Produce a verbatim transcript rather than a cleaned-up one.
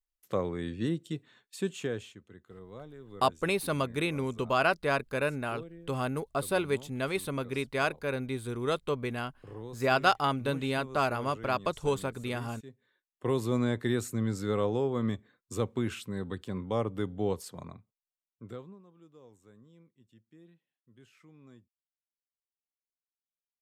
ਆਪਣੀ ਸਮੱਗਰੀ ਨੂੰ ਦੁਬਾਰਾ ਤਿਆਰ ਕਰਨ ਨਾਲ ਤੁਹਾਨੂੰ ਅਸਲ ਵਿੱਚ ਨਵੀਂ ਸਮੱਗਰੀ ਤਿਆਰ ਕਰਨ ਦੀ ਜ਼ਰੂਰਤ ਤੋਂ ਬਿਨਾਂ ਜ਼ਿਆਦਾ ਆਮਦਨ ਦੀਆਂ ਧਾਰਾਵਾਂ ਪ੍ਰਾਪਤ ਹੋ ਸਕਦੀਆਂ ਹਨ।